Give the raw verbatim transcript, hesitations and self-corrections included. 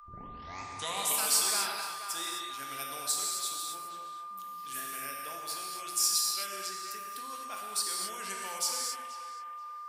Comment ça se passe? Tu sais, j'aimerais donc ça que tu sois pas. J'aimerais donc ça. Moi, si je pourrais les écouter toutes par où ce que moi j'ai passé.